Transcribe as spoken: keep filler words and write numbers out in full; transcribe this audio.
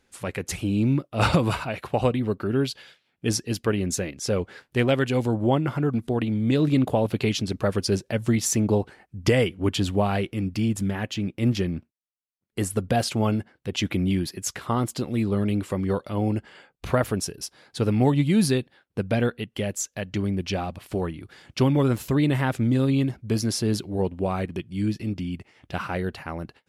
like a team of high quality recruiters is is pretty insane. So they leverage over one hundred forty million qualifications and preferences every single day, which is why Indeed's matching engine is the best one that you can use. It's constantly learning from your own preferences. So the more you use it, the better it gets at doing the job for you. Join more than three and a half million businesses worldwide that use Indeed to hire talent